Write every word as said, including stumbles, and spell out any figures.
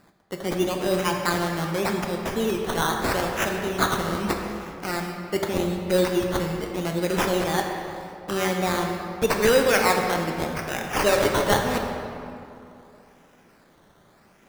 because we don't really have final numbers until two shots, so something happened um, between those weeks and, and everybody showed up. And um, it's really where all the fun begins there. So it doesn't